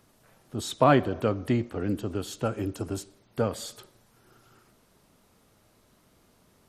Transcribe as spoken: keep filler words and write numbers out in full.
The spider dug deeper into the, stu- into the dust.